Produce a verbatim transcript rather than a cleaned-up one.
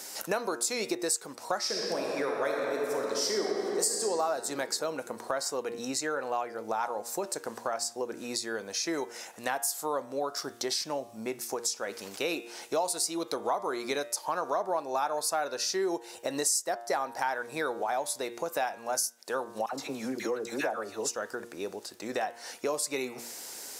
Number two, you get this compression point here right in the midfoot of the shoe. This is to allow that ZoomX foam to compress a little bit easier and allow your lateral foot to compress a little bit easier in the shoe. And that's for a more traditional midfoot striking gait. You also see with the rubber, you get a ton of rubber on the lateral side of the shoe, and this step down pattern here, why else do they put that unless they're wanting you to be able to do that, or a heel striker to be able to do that. You also get a